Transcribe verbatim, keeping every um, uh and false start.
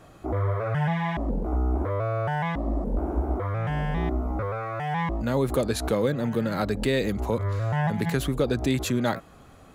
Now we've got this going, I'm going to add a gate input, and because we've got the detune act